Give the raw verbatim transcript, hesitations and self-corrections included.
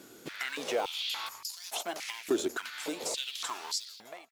Any job for a complete set of tools that are made